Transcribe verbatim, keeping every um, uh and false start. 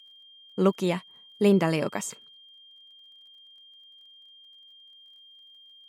Lukija Linda Liukas.